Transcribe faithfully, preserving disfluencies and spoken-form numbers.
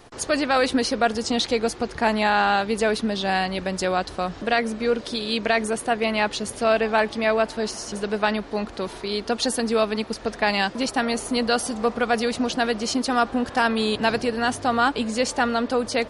Spodziewałyśmy się bardzo ciężkiego spotkania, wiedziałyśmy, że nie będzie łatwo. Brak zbiórki i brak zastawienia, przez co rywalki miały łatwość w zdobywaniu punktów i to przesądziło o wyniku spotkania. Gdzieś tam jest niedosyt, bo prowadziłyśmy już nawet dziesięcioma punktami, nawet jedenastoma i gdzieś tam nam to uciekło.